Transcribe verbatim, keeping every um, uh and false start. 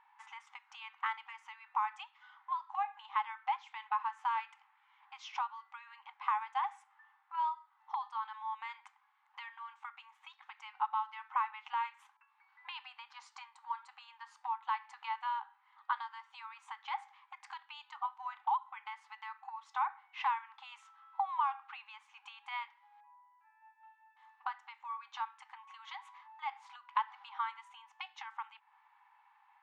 Leslie's fiftieth anniversary party while Courtney had her best friend by her side. Is trouble brewing in paradise? Well, hold on a moment. They're known for being secretive about their private lives. Maybe they just didn't want to be in the spotlight together. Another theory suggests it could be to avoid awkwardness with their co-star, Sharon Case, whom Mark previously dated. But before we jump to conclusions, let's look at the behind-the-scenes picture from the